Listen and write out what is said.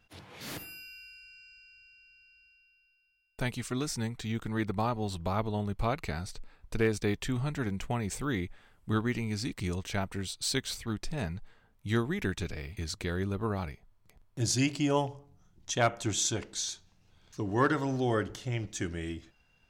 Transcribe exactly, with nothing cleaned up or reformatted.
Thank you for listening to You Can Read the Bible's Bible-Only podcast. Today is day two hundred twenty-three. We're reading Ezekiel chapters six through ten. Your reader today is Gary Liberati. Ezekiel chapter six. The word of the Lord came to me,